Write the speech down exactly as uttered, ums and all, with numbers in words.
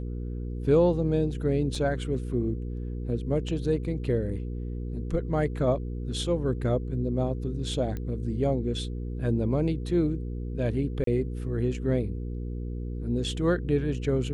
Fill the men's grain sacks with food, as much as they can carry, and put my cup, the silver cup, in the mouth of the sack of the youngest, and the money too that he paid for his grain. And the steward did as Joseph